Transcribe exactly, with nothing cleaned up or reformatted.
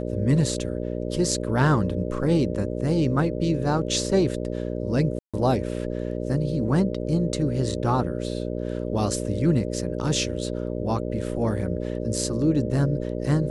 The minister kissed ground and prayed that they might be vouchsafed length of life. Then he went into his daughters, whilst the eunuchs and ushers walked before him and saluted them and